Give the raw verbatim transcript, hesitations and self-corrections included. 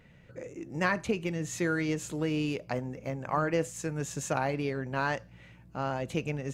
not taken as seriously, and, and artists in the society are not uh, taken as